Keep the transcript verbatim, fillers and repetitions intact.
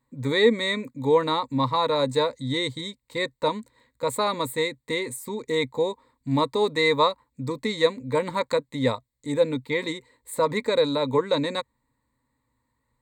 ದ್ವೇ-ಮೇಂ ಗೋಣ ಮಹಾರಾಜ ಯೇ-ಹಿ ಖೇತ್ತಂ ಕಸಾಮಸೆ ತೇ ಸು-ಏಕೋ ಮತೋ ದೇವ ದುತಿಯಂ ಗಣ್ಹಖತ್ತಿಯ ಇದನ್ನು ಕೇಳಿ ಸಭಿಕರೆಲ್ಲ ಗೊಳ್ಳನೆ ನಕ್ಕರು.